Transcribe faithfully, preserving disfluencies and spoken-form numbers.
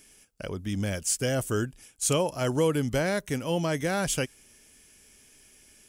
That would be Matt Stafford. So I wrote him back, and oh my gosh, I